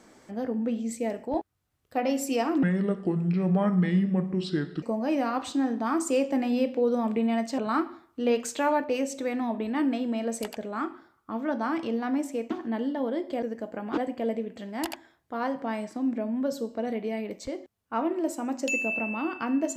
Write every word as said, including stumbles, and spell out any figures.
ரொம்ப ஈஸியாக இருக்கும். கடைசியாக மேலே கொஞ்சமாக நெய் மட்டும் சேர்த்துக்கோங்க. இது ஆப்ஷனல் தான், சேர்த்த நெய்யே போதும் அப்படின்னு நினச்சிடலாம். இல்லை எக்ஸ்ட்ராவாக டேஸ்ட் வேணும் அப்படின்னா நெய் மேலே சேர்த்துடலாம். அவ்வளோதான். எல்லாமே சேர்த்து நல்ல ஒரு கிளறதுக்கப்புறமா அல்லது கிளறி விட்டுருங்க. பால் பாயசம் ரொம்ப சூப்பராக ரெடி ஆகிடுச்சு. அவனில் சமைச்சதுக்கப்புறமா அந்த